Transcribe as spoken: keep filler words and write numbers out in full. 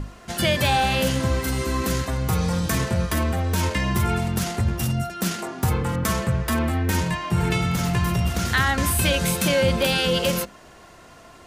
today. I'm six today. It's